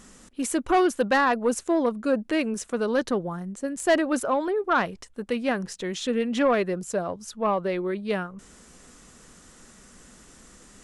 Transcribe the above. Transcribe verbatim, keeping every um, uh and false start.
He supposed the bag was full of good things for the little ones and said it was only right that the youngsters should enjoy themselves while they were young.